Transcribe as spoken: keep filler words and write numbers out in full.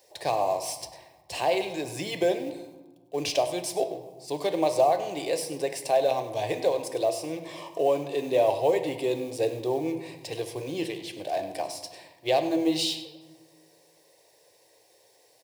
Podcast Teil sieben und Staffel zwei. So könnte man sagen, die ersten sechs Teile haben wir hinter uns gelassen und in der heutigen Sendung telefoniere ich mit einem Gast. Wir haben nämlich